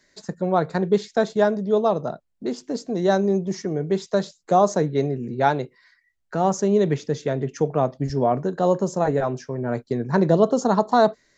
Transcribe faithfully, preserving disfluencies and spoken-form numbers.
takım var ki hani Beşiktaş yendi diyorlar da Beşiktaş'ın da yendiğini düşünmüyorum. Beşiktaş Galatasaray yenildi. Yani Galatasaray'ın yine Beşiktaş'ı yenecek çok rahat gücü vardı. Galatasaray yanlış oynayarak yenildi. Hani Galatasaray hata